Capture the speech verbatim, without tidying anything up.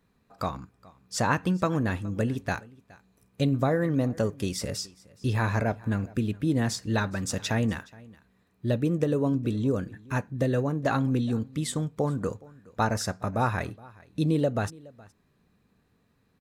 Sa ating pangunahing balita, environmental cases ihaharap ng Pilipinas laban sa China. labindalawang bilyon at dalawang daang milyong pisong pondo para sa pabahay inilabas